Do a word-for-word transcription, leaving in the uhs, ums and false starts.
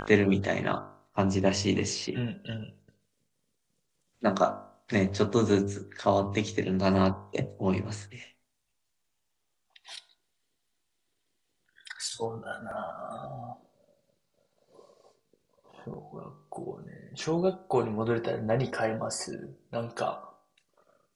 ってるみたいな感じらしいですし、うんうん、なんかね、ちょっとずつ変わってきてるんだなって思いますね。そうだなぁ。小学校ね。小学校に戻れたら何変えます？なんか、